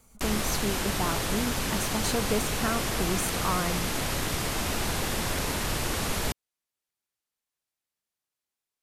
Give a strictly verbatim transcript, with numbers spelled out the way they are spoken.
Sweet Without Me, a special discount based on